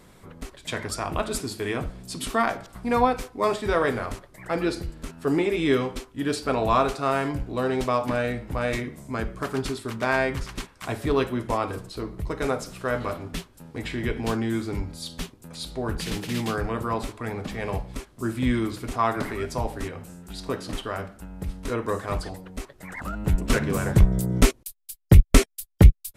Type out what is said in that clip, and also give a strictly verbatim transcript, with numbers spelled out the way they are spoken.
to check us out. Not just this video, subscribe. You know what? Why don't you do that right now? I'm just, from me to you, you just spent a lot of time learning about my, my, my preferences for bags. I feel like we've bonded. So click on that subscribe button. Make sure you get more news and sports and humor and whatever else we're putting on the channel. Reviews, photography, it's all for you. Just click subscribe. Go to Bro Council. We'll check you later.